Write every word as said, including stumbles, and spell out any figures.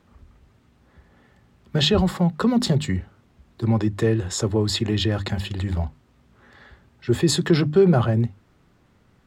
« Ma chère enfant, comment tiens-tu » demandait-elle, sa voix aussi légère qu'un fil du vent. « Je fais ce que je peux, ma reine. »